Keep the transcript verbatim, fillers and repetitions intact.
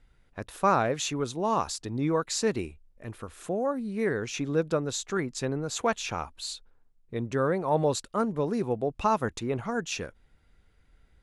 At five, she was lost in New York City, and for four years she lived on the streets and in the sweatshops, enduring almost unbelievable poverty and hardship.